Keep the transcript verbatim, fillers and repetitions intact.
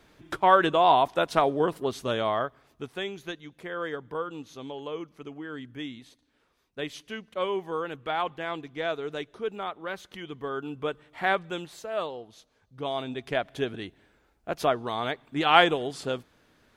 carted off. That's how worthless they are. The things that you carry are burdensome, a load for the weary beast. They stooped over and have bowed down together. They could not rescue the burden, but have themselves gone into captivity. That's ironic. The idols have